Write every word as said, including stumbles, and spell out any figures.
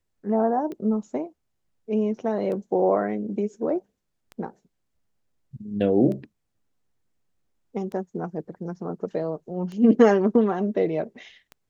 La verdad, no sé. Es la de Born This Way. No, No. entonces no sé, porque no se me ocurrió un álbum anterior.